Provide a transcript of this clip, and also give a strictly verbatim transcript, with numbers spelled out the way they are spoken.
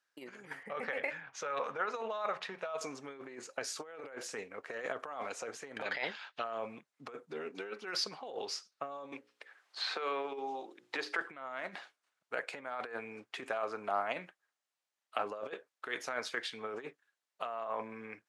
Okay, so there's a lot of two thousands movies I swear that I've seen, okay? I promise I've seen them. Okay. Um, but there, there, there's some holes. Um, so District nine, that came out in two thousand nine. I love it. Great science fiction movie. Um,